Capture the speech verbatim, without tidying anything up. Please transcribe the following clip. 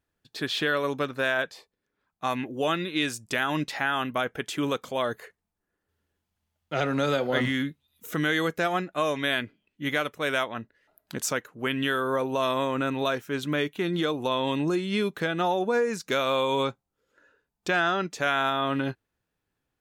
to share a little bit of that. Um, one is Downtown by Petula Clark. I don't know that one. Are you familiar with that one? Oh, man. You got to play that one. It's like, when you're alone and life is making you lonely, you can always go downtown.